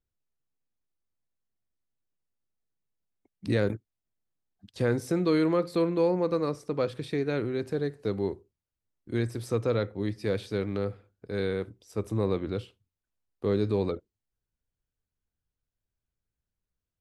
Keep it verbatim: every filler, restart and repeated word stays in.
Yani kendisini doyurmak zorunda olmadan aslında başka şeyler üreterek de bu üretip satarak bu ihtiyaçlarını e, satın alabilir. Böyle de olabilir.